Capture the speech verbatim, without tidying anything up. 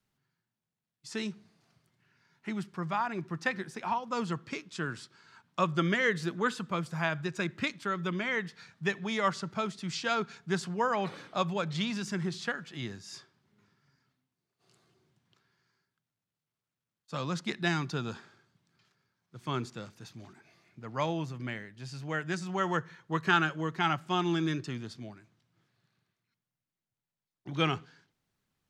You see, he was providing a protector. See, all those are pictures of the marriage that we're supposed to have. That's a picture of the marriage that we are supposed to show this world of what Jesus and his church is. So let's get down to the, the fun stuff this morning. The roles of marriage. This is where this is where we're we're kind of we're kind of funneling into this morning. We're gonna